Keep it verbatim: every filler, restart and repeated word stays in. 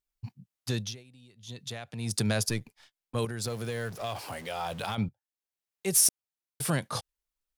the J D J- Japanese domestic motors over there. Oh my God. I'm, it's different